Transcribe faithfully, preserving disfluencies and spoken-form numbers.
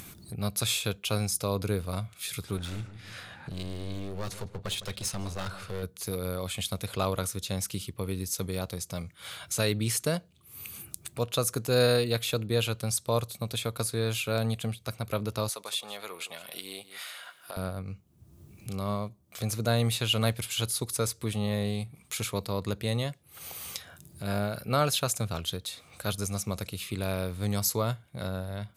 no coś się często odrywa wśród ludzi i łatwo popaść w taki samozachwyt, osiąść na tych laurach zwycięskich i powiedzieć sobie, ja to jestem zajebisty. Podczas gdy jak się odbierze ten sport, no to się okazuje, że niczym tak naprawdę ta osoba się nie wyróżnia. I um, no, więc wydaje mi się, że najpierw przyszedł sukces, później przyszło to odlepienie. No ale trzeba z tym walczyć. Każdy z nas ma takie chwile wyniosłe,